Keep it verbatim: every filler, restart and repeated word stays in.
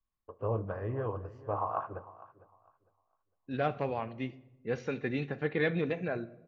القوة المائية ولا السباحة أحلى؟ لا طبعا دي يا اسطى، انت دي انت فاكر يا ابني ان احنا